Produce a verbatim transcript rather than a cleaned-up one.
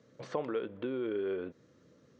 ensemble deux,